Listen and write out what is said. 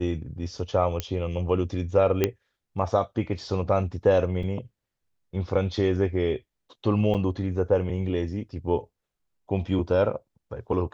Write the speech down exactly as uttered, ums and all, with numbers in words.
dissociamoci, non, non voglio utilizzarli, ma sappi che ci sono tanti termini in francese che tutto il mondo utilizza termini inglesi, tipo computer, beh, quello